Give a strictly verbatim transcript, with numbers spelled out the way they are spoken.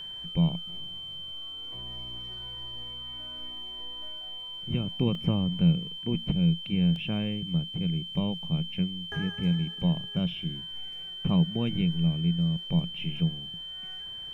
ต่อ要多造的路球嘅西马铁里包可真铁铁里包，但是头摸赢了里呢包之中。